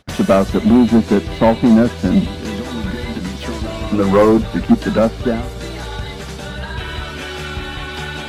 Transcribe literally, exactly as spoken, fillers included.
about that loses its saltiness and is only good to be thrown out on the road to keep the dust down.